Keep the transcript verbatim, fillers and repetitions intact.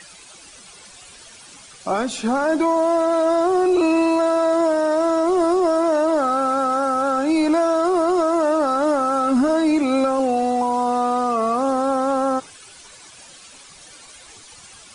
أشهد أن لا إله إلا الله